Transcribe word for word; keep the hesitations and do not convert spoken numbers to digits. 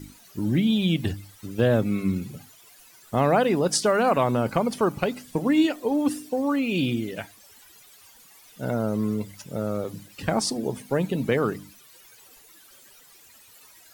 read them. Alrighty, let's start out on uh, comments for Pike three oh three. Um, uh, Castle of Frankenberry.